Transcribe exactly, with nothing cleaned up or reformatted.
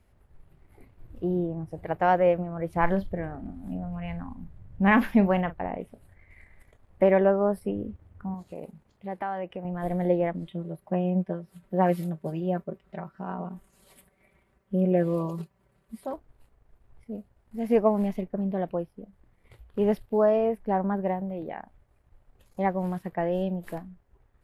Y no sé, trataba de memorizarlos, pero mi memoria no, no era muy buena para eso. Pero luego sí, como que trataba de que mi madre me leyera muchos los cuentos. Pues a veces no podía porque trabajaba. Y luego, eso, sí. Ese ha sido como mi acercamiento a la poesía. Y después, claro, más grande ya, era como más académica.